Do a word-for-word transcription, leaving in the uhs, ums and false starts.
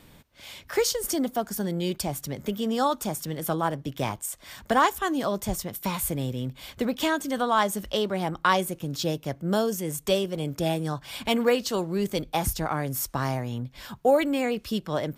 Christians tend to focus on the New Testament, thinking the Old Testament is a lot of begets. But I find the Old Testament fascinating. The recounting of the lives of Abraham, Isaac, and Jacob, Moses, David, and Daniel, and Rachel, Ruth, and Esther are inspiring. Ordinary people